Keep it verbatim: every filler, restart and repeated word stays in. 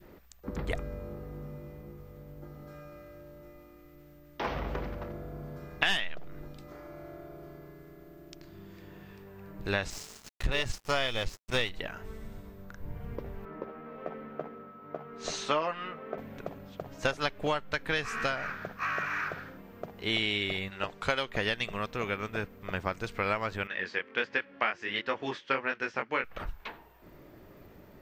Yeah. La cresta de la estrella. Son... Esta es la cuarta cresta. Y no creo que haya ningún otro lugar donde me falte explorar la mansión, excepto este pasillito justo enfrente de esta puerta.